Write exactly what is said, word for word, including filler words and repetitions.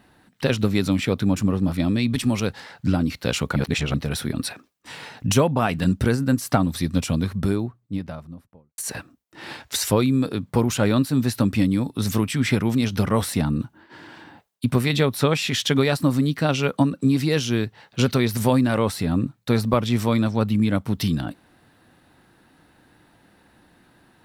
też dowiedzą się o tym, o czym rozmawiamy i być może dla nich też okaże się interesujące. Joe Biden, prezydent Stanów Zjednoczonych, był niedawno w Polsce. W swoim poruszającym wystąpieniu zwrócił się również do Rosjan i powiedział coś, z czego jasno wynika, że on nie wierzy, że to jest wojna Rosjan, to jest bardziej wojna Władimira Putina.